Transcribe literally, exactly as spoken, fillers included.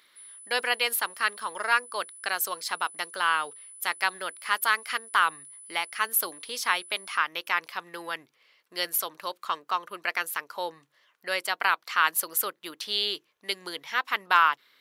โดยประเด็นสำคัญของร่างกฎกระทรวงฉบับดังกล่าวจะกำหนดค่าจ้างขั้นต่ำและขั้นสูงที่ใช้เป็นฐานในการคำนวณเงินสมทบของกองทุนประกันสังคมโดยจะปรับฐานสูงสุดอยู่ที่ หนึ่งหมื่นห้าพัน บาท